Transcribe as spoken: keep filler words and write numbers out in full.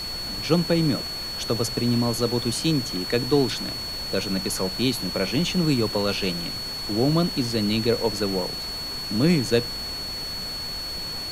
Джон поймет, что воспринимал заботу Синтии как должное, даже написал песню про женщин в ее положении «Woman is the nigger of the world». Мы за...